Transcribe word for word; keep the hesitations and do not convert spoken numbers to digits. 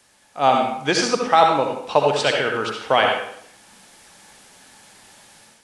Um, this is the problem of public sector versus private.